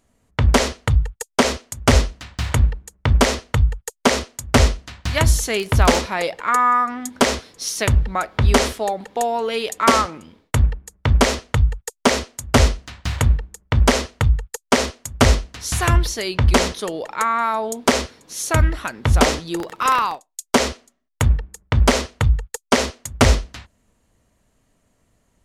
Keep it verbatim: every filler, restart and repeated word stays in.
一四就係罌，食物要放玻璃罌。三四叫做拗，身痕就要拗。